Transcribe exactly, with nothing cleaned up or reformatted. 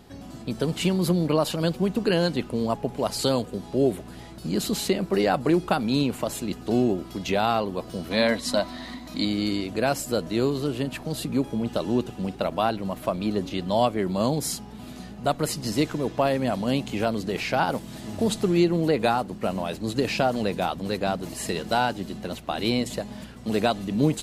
Então tínhamos um relacionamento muito grande com a população, com o povo. E isso sempre abriu o caminho, facilitou o diálogo, a conversa. E graças a Deus a gente conseguiu, com muita luta, com muito trabalho, uma família de nove irmãos. Dá para se dizer que o meu pai e minha mãe, que já nos deixaram, construíram um legado para nós. Nos deixaram um legado, um legado de seriedade, de transparência, um legado de muito